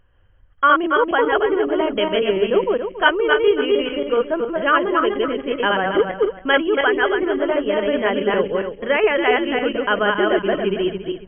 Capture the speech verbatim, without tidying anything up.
ఆమె పంతొమ్మిది వందల డెబ్బై ఏడులో కమ్యూనిటీ లీడర్షిప్ కోసం రాజా మెగ్సెసే అవార్డు మరియు పంతొమ్మిది వందల ఎనభై నాలుగులో రైట్ లైవ్లీహుడ్ అవార్డు లభించింది.